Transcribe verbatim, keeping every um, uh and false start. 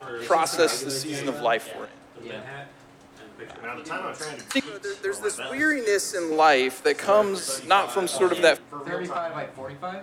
process the season of life we're in. Yeah. There's this weariness in life that comes not from sort of that thirty-five by forty-five?